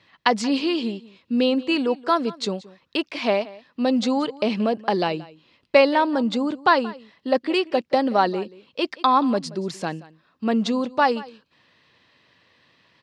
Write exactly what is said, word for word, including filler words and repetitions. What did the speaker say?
ਅਜਿਹੇ ਹੀ ਮਿਹਨਤੀ ਲੋਕਾਂ ਵਿੱਚੋਂ ਇੱਕ ਹੈ ਮੰਜੂਰ ਅਹਿਮਦ ਅਲਾਈ। ਪਹਿਲਾਂ ਮੰਜੂਰ ਭਾਈ ਲੱਕੜੀ ਕੱਟਣ ਵਾਲੇ ਇੱਕ ਆਮ ਮਜ਼ਦੂਰ ਸਨ। ਮੰਜੂਰ ਭਾਈ